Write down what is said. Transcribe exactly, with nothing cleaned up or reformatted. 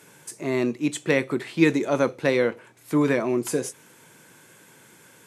and each player could hear the other player through their own system.